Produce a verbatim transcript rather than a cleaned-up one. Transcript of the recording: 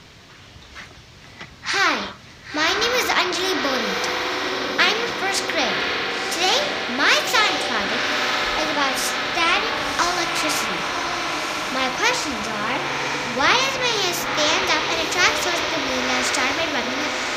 Hi, my name is Anjali Bonit. I'm in first grade. Today, my science project is about static electricity. My questions are, why does my hair stand up and attract source of the moon as started by rubbing